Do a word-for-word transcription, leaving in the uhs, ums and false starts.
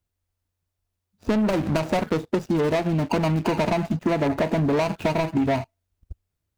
Zenbait basarto espezie eragin ekonomiko garrantzitsua daukaten belar txarrak dira.